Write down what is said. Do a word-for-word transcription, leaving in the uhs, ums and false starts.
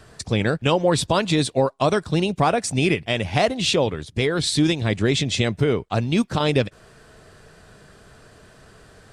cleaner. No more sponges or other cleaning products needed. And Head and Shoulders Bare Soothing Hydration Shampoo, a new kind of